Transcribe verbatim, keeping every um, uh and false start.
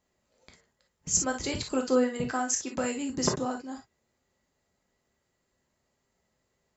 смотреть крутой американский боевик бесплатно